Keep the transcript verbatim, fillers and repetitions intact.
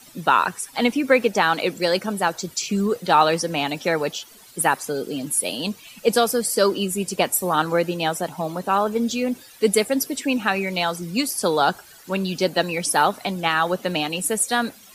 box. And if you break it down, it really comes out to two dollars a manicure, which is absolutely insane. It's also so easy to get salon-worthy nails at home with Olive and June. The difference between how your nails used to look when you did them yourself and now with the Mani system